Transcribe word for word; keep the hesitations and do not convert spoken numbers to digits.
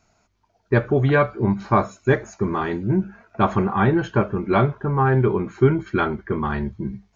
Der Powiat umfasst sechs Gemeinden, davon eine Stadt- und Landgemeinde und fünf Landgemeinden.